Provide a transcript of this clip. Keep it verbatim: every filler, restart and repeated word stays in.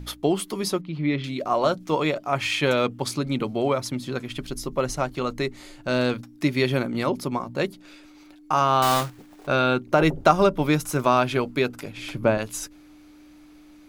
spoustu vysokých věží, ale to je až poslední dobou, já si myslím, že tak ještě před sto padesáti lety ty věže neměl, co má teď. A tady tahle pověst se váže opět ke Švédsku.